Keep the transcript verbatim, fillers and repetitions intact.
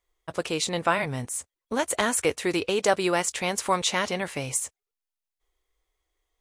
Application environments. Let's ask it through the A W S Transform chat interface.